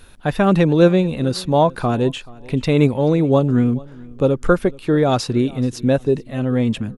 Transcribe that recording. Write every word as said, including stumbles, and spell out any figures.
I found him living in a small cottage containing only one room, but a perfect curiosity in its method and arrangement.